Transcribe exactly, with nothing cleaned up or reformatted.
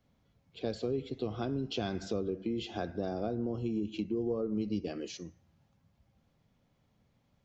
کسایی که تا همین چند سال پیش حداقل ماهی یکی دو بار می‌دیدمشون.